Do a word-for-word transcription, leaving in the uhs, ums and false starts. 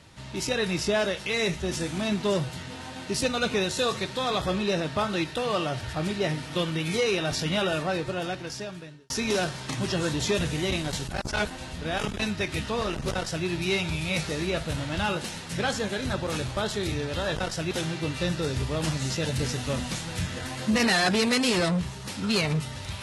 Quisiera iniciar este segmento diciéndoles que deseo que todas las familias de Pando y todas las familias donde llegue la señal de Radio Perla del Acre sean bendecidas, muchas bendiciones que lleguen a su casa, realmente que todo les pueda salir bien en este día fenomenal. Gracias, Karina, por el espacio y de verdad estar saliendo muy contento de que podamos iniciar este sector. De nada, bienvenido. Bien.